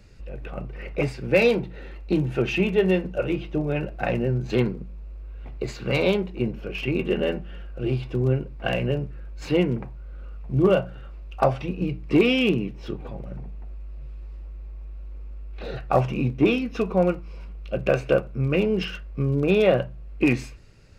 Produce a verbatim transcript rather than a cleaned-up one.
erkannt. Es wähnt in verschiedenen Richtungen einen Sinn. Es wähnt in verschiedenen Richtungen einen Sinn. Nur auf die Idee zu kommen, auf die Idee zu kommen, dass der Mensch mehr ist